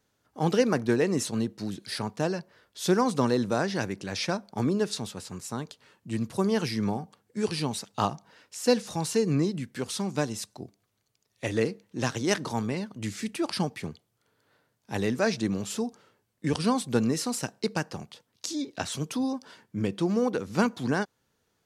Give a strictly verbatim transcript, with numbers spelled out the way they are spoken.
André Magdelaine et son épouse Chantal se lancent dans l'élevage avec l'achat, en mille neuf cent soixante-cinq, d'une première jument, Urgence A, selle français née du pur sang Valesco. Elle est l'arrière-grand-mère du futur champion. À l'élevage des Monceaux, Urgence donne naissance à Épatante, qui, à son tour, met au monde vingt poulains